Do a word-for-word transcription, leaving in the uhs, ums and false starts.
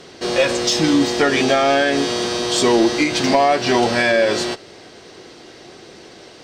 F two thirty-nine. So each module has